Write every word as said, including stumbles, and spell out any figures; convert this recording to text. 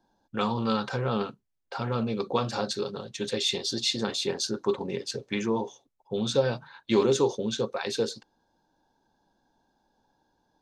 然后呢，他让他让那个观察者呢，就在显示器上显示不同的颜色，比如说红色呀，有的时候红色、白色是